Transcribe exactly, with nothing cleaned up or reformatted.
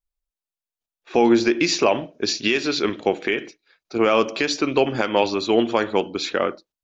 Volgens de islam is Jezus een profeet, terwijl het christendom hem als de zoon van God beschouwt.